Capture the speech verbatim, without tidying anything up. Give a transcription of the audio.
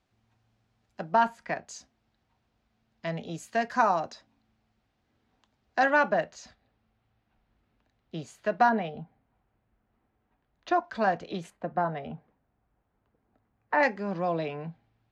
a basket, an Easter card, a rabbit, Easter bunny, chocolate Easter bunny, egg rolling,